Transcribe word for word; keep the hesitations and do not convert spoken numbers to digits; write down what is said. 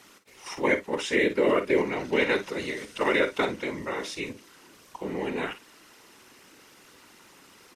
Fue poseedor de una buena trayectoria tanto en Brasil como en Argentina.